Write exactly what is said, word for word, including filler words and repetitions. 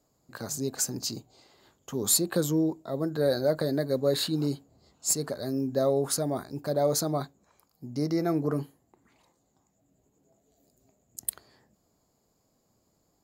zai kasance. To sai ka zo abin da za ka yi na gaba shine sai ka ɗan dawo sama. In ka dawo sama daidai nan gurin